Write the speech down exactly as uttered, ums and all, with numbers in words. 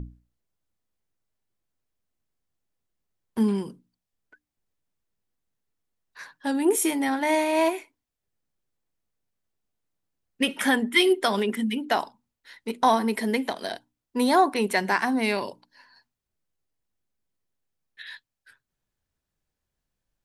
嗯，很明显了嘞。你肯定懂，你肯定懂，你哦，你肯定懂的。你要我跟你讲答案没有？